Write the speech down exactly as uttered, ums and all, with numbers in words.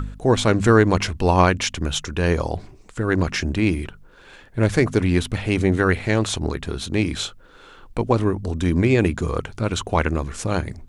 Of course, I'm very much obliged to Mister Dale, very much indeed, and I think that he is behaving very handsomely to his niece. But whether it will do me any good, that is quite another thing.